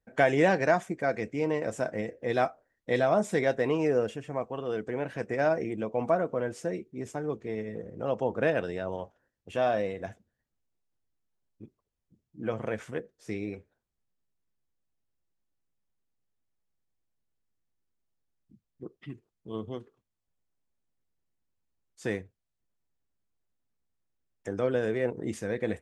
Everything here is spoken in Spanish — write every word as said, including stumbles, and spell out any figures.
calidad gráfica que tiene, o sea, eh, el, a- el avance que ha tenido, yo ya me acuerdo del primer G T A y lo comparo con el seis y es algo que no lo puedo creer, digamos. Ya eh, las- los refre... Sí, ujú, sí, el doble de bien y se ve que el